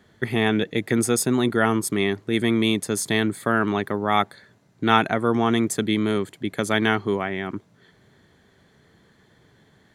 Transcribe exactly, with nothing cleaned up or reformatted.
hand, it consistently grounds me, leaving me to stand firm like a rock, not ever wanting to be moved because I know who I am.